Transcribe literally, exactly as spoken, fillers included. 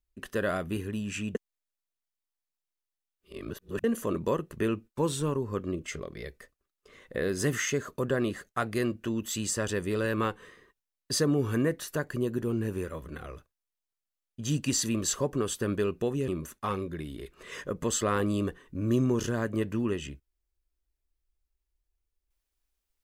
která vyhlíží. Jen von Borg byl pozoruhodný člověk. Ze všech oddaných agentů císaře Viléma se mu hned tak někdo nevyrovnal. Díky svým schopnostem byl pověřen v Anglii posláním mimořádně důležitým.